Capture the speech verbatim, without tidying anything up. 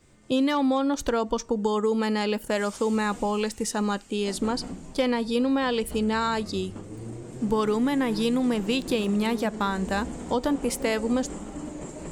Είναι ο μόνος τρόπος που μπορούμε να ελευθερωθούμε από όλες τις αμαρτίες μας και να γίνουμε αληθινά Άγιοι. Μπορούμε να γίνουμε δίκαιοι μια για πάντα όταν πιστεύουμε